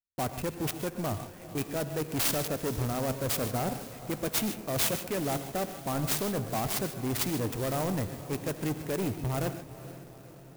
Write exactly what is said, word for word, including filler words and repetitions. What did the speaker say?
પાઠ્યપુસ્તકમાં એકાદ બે કિસ્સા સાથે ભણાવાતા સરદાર કે પછી અશક્ય લાગતા પાંચસો ને બાસઠ દેશી રજવાડાઓને એકત્રિત કરી ભારત